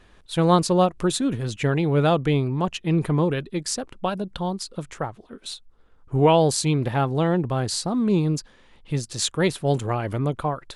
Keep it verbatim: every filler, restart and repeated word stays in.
Sir Launcelot pursued his journey without being much incommoded except by the taunts of travelers, who all seemed to have learned by some means his disgraceful drive in the cart.